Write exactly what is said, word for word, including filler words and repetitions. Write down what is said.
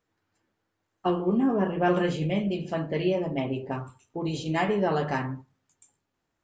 A Luna va arribar el Regiment d'Infanteria d'Amèrica, originari d'Alacant.